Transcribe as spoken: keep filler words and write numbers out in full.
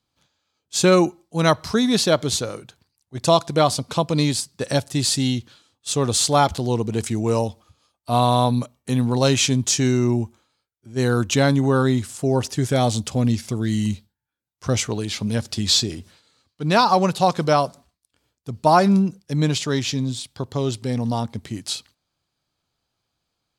So in our previous episode, we talked about some companies the F T C sort of slapped a little bit, if you will, um, in relation to their January fourth, twenty twenty-three press release from the F T C. But now I want to talk about the Biden administration's proposed ban on non-competes.